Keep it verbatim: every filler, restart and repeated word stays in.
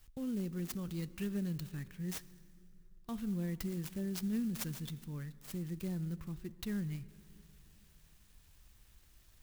All labour is not yet driven into factories. Often where it is, there is no necessity for it, save again the profit tyranny.